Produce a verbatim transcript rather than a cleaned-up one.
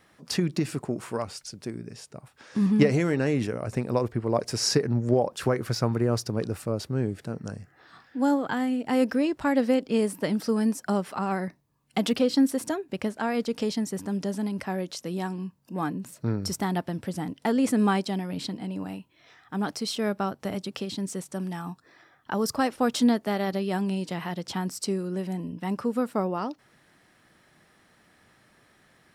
Too difficult for us to do this stuff. Mm-hmm. Yet here in Asia, I think a lot of people like to sit and watch, wait for somebody else to make the first move, don't they? Well, I, I agree. Part of it is the influence of our education system, because our education system doesn't encourage the young ones mm. to stand up and present, at least in my generation anyway. I'm not too sure about the education system now. I was quite fortunate that at a young age I had a chance to live in Vancouver for a while.